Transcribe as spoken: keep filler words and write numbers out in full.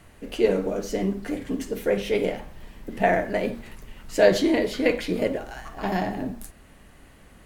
The cure was then get into the fresh air, apparently. So she, she actually had uh,